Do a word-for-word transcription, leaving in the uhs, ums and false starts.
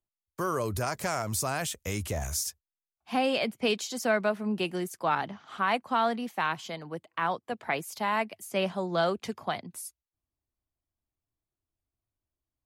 burrow.com slash ACAST. Hey, it's Paige DeSorbo from Giggly Squad. High quality fashion without the price tag. Say hello to Quince.